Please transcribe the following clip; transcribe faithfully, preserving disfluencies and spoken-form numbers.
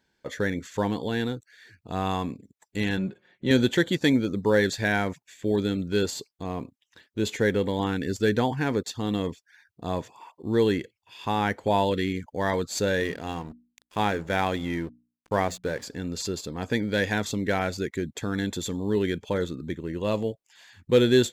training from Atlanta. Um, and, you know, the tricky thing that the Braves have for them this um, this trade deadline is they don't have a ton of, of really high quality, or I would say um, high value prospects in the system. I think they have some guys that could turn into some really good players at the big league level, but it is